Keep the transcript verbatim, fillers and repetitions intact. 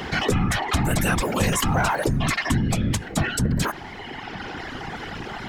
The devil wears Prada.